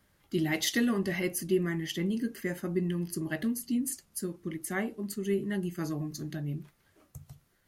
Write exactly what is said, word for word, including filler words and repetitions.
Die Leitstelle unterhält zudem eine ständige Querverbindung zum Rettungsdienst, zur Polizei und zu den Energieversorgungsunternehmen.